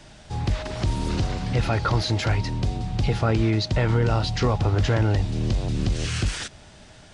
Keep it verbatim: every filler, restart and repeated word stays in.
If I concentrate, if I use every last drop of adrenaline,